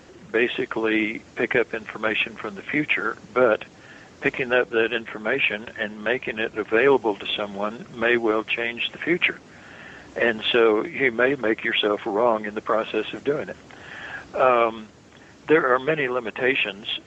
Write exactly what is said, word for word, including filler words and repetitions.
basically pick up information from the future, but picking up that information and making it available to someone may well change the future. And so you may make yourself wrong in the process of doing it. Um, there are many limitations